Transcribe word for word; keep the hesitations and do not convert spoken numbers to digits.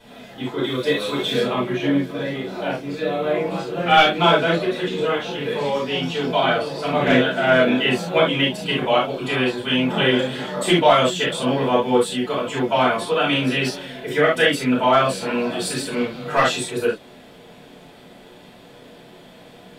You've got your dip switches, I'm presuming, for the uh, uh, no, those dip switches are actually for the dual BIOS. Something okay. that um, is quite unique to Gigabyte. What we do is, is we include two BIOS chips on all of our boards, so you've got a dual BIOS. What that means is, if you're updating the BIOS and your system crashes because the